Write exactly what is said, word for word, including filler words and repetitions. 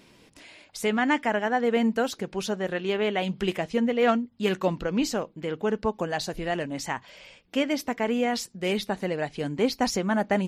Semana cargada de eventos que puso de relieve la implicación de León y el compromiso del cuerpo con la sociedad leonesa. ¿Qué destacarías de esta celebración, de esta semana tan